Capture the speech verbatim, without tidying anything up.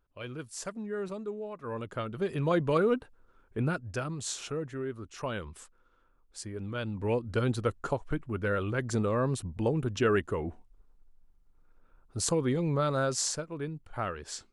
I lived seven years underwater on account of it in my boyhood, in that damn surgery of the Triumph, seeing men brought down to the cockpit with their legs and arms blown to Jericho. And so the young man has settled in Paris.